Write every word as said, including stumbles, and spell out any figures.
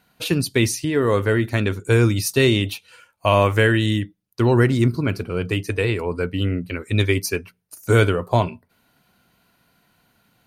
space here are very kind of early stage, are very, they're already implemented on a day-to-day, or they're being, you know, innovated further upon.